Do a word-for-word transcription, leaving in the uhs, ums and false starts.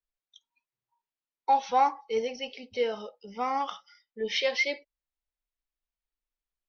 Enfin les exécuteurs vinrent le chercher